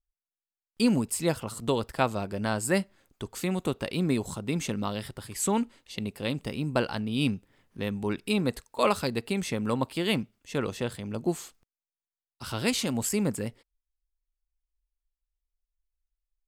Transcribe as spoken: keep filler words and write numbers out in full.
אם הוא הצליח לחדור את קו ההגנה הזה, תוקפים אותו תאים מיוחדים של מערכת החיסון, שנקראים תאים בלעניים, והם בולעים את כל החיידקים שהם לא מכירים, שלא שייכים לגוף. אחרי שהם עושים את זה,